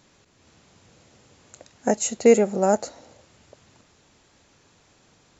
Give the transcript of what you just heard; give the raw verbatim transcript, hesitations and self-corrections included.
а четыре влад